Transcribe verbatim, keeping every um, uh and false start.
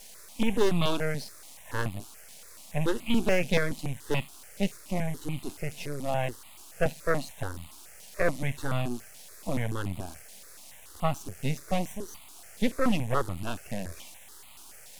eBay Motors has it. And with eBay Guaranteed Fit, it's guaranteed to fit your ride the first time, every time, or your money back. Plus, at these prices, you're burning rubber, not cash.